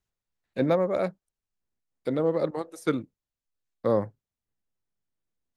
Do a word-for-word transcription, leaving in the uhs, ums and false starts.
انما بقى انما بقى المهندس ال... اه